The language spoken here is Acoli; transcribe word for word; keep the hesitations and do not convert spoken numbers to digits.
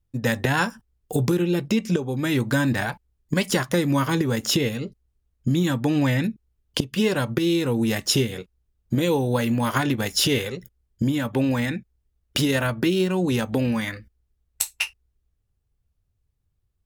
Dada obedo ladit lobo me Uganda me cakke i mwaka alip acel mia abongwen ki pyera abiro wiye acel me o wa i mwaka alip acel mia abongwen pyera abiro wiye abongwen.